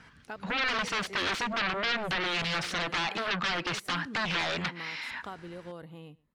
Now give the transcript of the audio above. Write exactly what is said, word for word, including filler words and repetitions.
huolellisesti ja sitten valmiin jossa on tämä ihan kaikista tihein.